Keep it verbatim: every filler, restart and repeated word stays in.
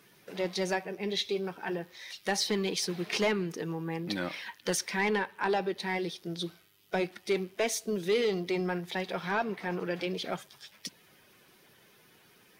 Der, der sagt, am Ende stehen noch alle. Das finde ich so beklemmend im Moment, ja. dass keiner aller Beteiligten so bei dem besten Willen, den man vielleicht auch haben kann oder den ich auch